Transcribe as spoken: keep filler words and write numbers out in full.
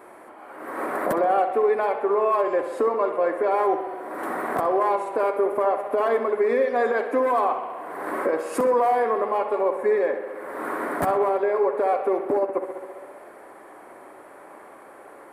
O le atu ina tuloa i le sunga i whaifeau. A wasta tu whaftai ma le viinga i le tua. E sula ilo na matamo fie. Awa le o tātou pōta